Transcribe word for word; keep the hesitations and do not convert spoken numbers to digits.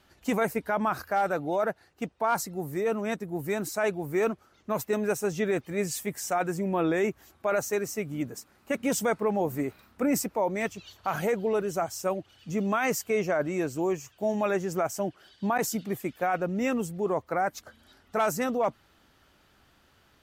que vai ficar marcada agora, que passe governo, entre governo, sai governo, nós temos essas diretrizes fixadas em uma lei para serem seguidas. O que é que isso vai promover? Principalmente a regularização de mais queijarias hoje, com uma legislação mais simplificada, menos burocrática, trazendo a